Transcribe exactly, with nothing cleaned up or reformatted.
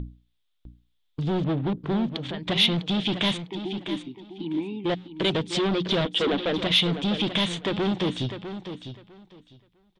w w w punto fantascientificast punto it email redazione chiocciola fantascientificast punto it